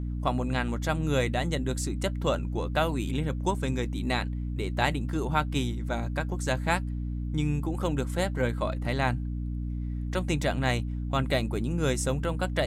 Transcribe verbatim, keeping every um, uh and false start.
khoảng một nghìn một trăm người đã nhận được sự chấp thuận của Cao ủy Liên Hợp Quốc về người tị nạn để tái định cư Hoa Kỳ và các quốc gia khác, nhưng cũng không được phép rời khỏi Thái Lan. Trong tình trạng này, hoàn cảnh của những người sống trong các trại